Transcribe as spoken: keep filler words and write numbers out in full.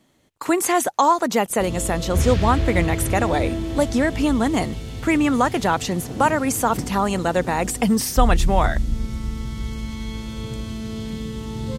Quince has all the jet-setting essentials you'll want for your next getaway, like European linen, premium luggage options, buttery soft Italian leather bags, and so much more.